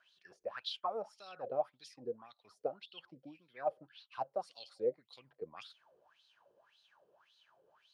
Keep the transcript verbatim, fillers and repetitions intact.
Der hat Spaß da, der darf ein bisschen den Markus Stunt durch die Gegend werfen, hat das auch sehr gekonnt gemacht.